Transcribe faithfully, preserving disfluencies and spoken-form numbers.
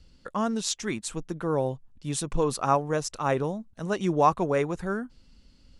on the streets with the girl, do you suppose I'll rest idle and let you walk away with her?